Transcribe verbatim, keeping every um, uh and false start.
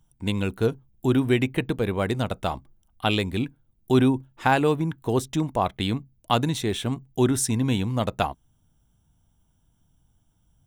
നിങ്ങൾക്ക് ഒരു വെടിക്കെട്ട് പരിപാടി നടത്താം, അല്ലെങ്കിൽ ഒരു ഹാലോവീൻ കോസ്റ്റ്യൂം പാർട്ടിയും അതിനുശേഷം ഒരു സിനിമയും നടത്താം.